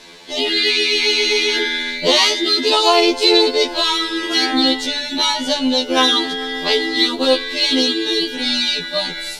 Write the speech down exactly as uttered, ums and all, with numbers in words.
There's no joy to be found when your two man's on the ground, when you're working in the three-foot